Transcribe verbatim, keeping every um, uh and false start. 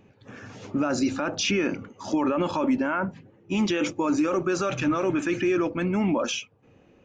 وظیفت چیه؟ خوردن و خوابیدن؟ این جلف بازی ها رو بذار کنار و به فکر یه لقمه نون باش.